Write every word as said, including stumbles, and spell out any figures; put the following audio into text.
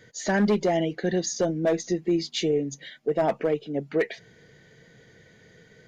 Sandy Denny could have sung most of these tunes without breaking a Brit